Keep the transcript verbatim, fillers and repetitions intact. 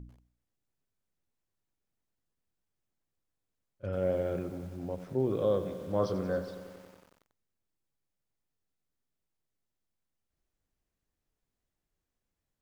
آه، المفروض اه معظم الناس.